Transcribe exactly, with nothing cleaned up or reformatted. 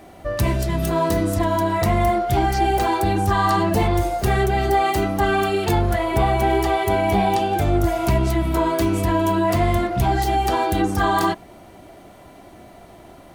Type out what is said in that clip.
Catch a falling star and catch it in your pocket. Never let it fade away. Catch a falling star and catch it in your pocket.